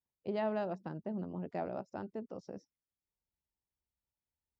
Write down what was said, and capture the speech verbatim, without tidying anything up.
Ella habla bastante, es una mujer que habla bastante, entonces